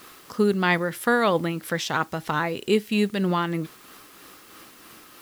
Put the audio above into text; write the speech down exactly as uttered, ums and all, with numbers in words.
include my referral link for Shopify if you've been wanting